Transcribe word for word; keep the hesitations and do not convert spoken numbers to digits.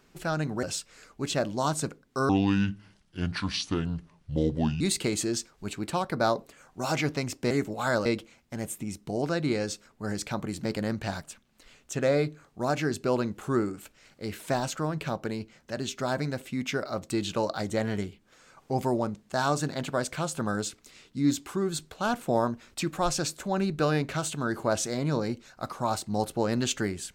founding Rails, which had lots of early interesting mobile use cases, which we talk about. Roger thinks big, wireless, and it's these bold ideas where his companies make an impact. Today, Roger is building Prove, a fast-growing company that is driving the future of digital identity. Over one thousand enterprise customers use Prove's platform to process twenty billion customer requests annually across multiple industries.